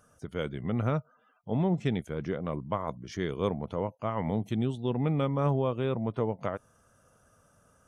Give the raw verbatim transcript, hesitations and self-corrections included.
استفادة منها، وممكن يفاجئنا البعض بشيء غير متوقع، وممكن يصدر منا ما هو غير متوقع.